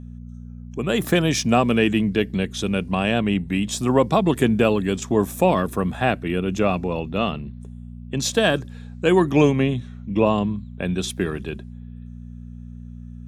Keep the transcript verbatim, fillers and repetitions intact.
When they finished nominating Dick Nixon at Miami Beach, the Republican delegates were far from happy at a job well done. Instead, they were gloomy, glum, and dispirited.